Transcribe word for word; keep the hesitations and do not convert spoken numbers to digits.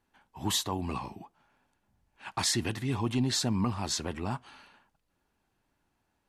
hustou mlhou. Asi ve dvě hodiny se mlha zvedla